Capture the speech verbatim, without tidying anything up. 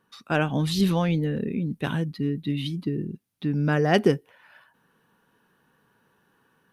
Alors en vivant une, une période de de vie de de malade